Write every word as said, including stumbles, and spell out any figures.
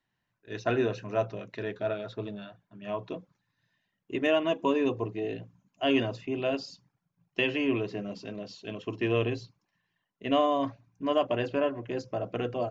He salido hace un rato a querer cargar gasolina a mi auto y mira, no he podido porque hay unas filas terribles en las, en las, en los surtidores y no, no da para esperar porque es para perder toda